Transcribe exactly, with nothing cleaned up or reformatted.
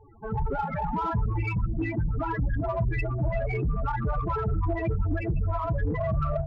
Like a hot beat, like a like a hot take, we call it